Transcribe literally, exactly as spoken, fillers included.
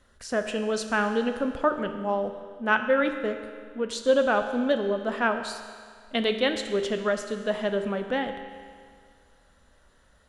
Exception was found in a compartment wall, not very thick, which stood about the middle of the house, and against which had rested the head of my bed.